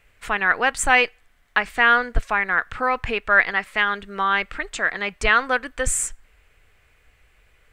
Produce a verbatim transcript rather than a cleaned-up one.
fine art website. I found the Fine Art Pearl paper and I found my printer, and I downloaded this